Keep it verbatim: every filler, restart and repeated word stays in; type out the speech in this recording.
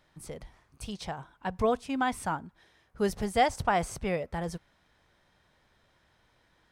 answered, "Teacher, I brought you my son, who is possessed by a spirit that is